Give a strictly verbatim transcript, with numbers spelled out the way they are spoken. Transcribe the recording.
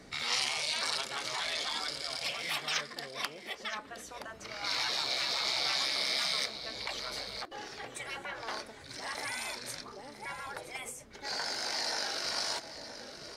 J'ai l'impression d'être tu vas pas mordre. Tu vas pas mordre.